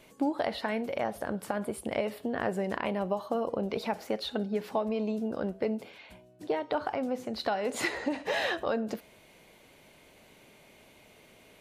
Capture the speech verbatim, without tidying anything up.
Das Buch erscheint erst am zwanzigsten elften, also in einer Woche, und ich habe es jetzt schon hier vor mir liegen und bin ja doch ein bisschen stolz. Und